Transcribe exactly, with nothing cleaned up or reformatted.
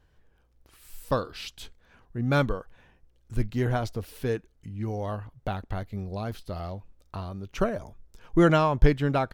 first. Remember, the gear has to fit your backpacking lifestyle on the trail. We are now on patreon dot